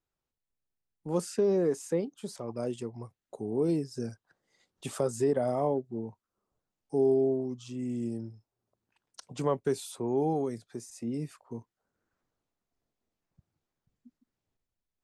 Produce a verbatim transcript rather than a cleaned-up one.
Você sente saudade de alguma coisa, de fazer algo, ou de, de uma pessoa em específico?